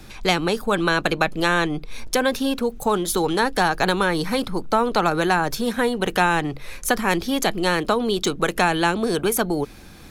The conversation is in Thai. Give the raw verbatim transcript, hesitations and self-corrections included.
และไม่ควรมาปฏิบัติงานเจ้าหน้าที่ทุกคนสวมหน้ากากอนามัยให้ถูกต้องตลอดเวลาที่ให้บริการสถานที่จัดงานต้องมีจุดบริการล้างมือด้วยสบู่